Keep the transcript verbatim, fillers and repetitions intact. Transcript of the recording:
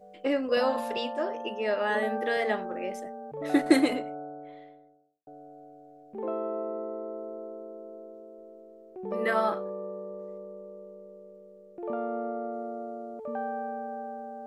Es un huevo frito y que va dentro de la hamburguesa. No,